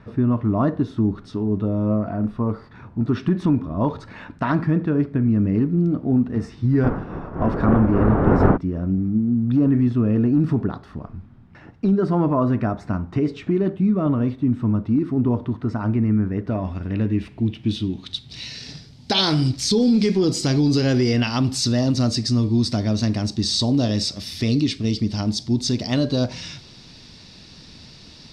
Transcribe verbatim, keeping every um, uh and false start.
dafür noch Leute sucht oder einfach Unterstützung braucht, dann könnt ihr euch bei mir melden und es hier auf Kann man Vienna präsentieren, wie eine visuelle Infoplattform. In der Sommerpause gab es dann Testspiele, die waren recht informativ und auch durch das angenehme Wetter auch relativ gut besucht. Dann zum Geburtstag unserer Vienna am zweiundzwanzigsten August, da gab es ein ganz besonderes Fangespräch mit Hans Butzek, einer der